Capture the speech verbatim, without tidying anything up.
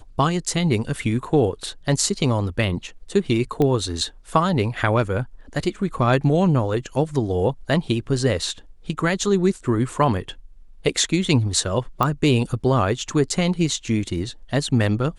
by attending a few courts and sitting on the bench to hear causes. Finding, however, that it required more knowledge of the law than he possessed, he gradually withdrew from it, excusing himself by being obliged to attend his duties as member